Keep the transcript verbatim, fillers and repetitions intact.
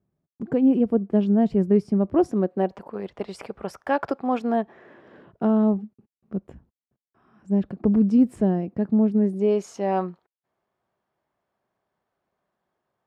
Ну, коне я вот даже, знаешь, я задаюсь этим вопросом, это, наверно, такой риторический вопрос. Как тут можно, а, вот, знаешь, как побудиться, и как можно здесь, а